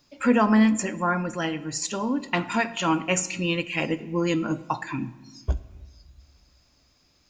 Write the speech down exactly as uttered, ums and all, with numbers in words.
Predominance at Rome was later restored, and Pope John excommunicated William of Ockham.